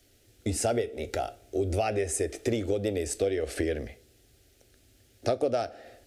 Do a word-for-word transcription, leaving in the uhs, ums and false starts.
i savjetnika u dvadeset tri godine istorije o firmi. Tako da